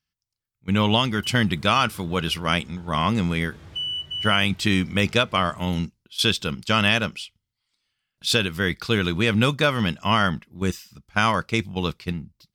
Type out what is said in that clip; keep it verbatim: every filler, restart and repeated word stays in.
We no longer turn to God for what is right and wrong, and we are trying to make up our own system. John Adams said it very clearly. We have no government armed with the power capable of con-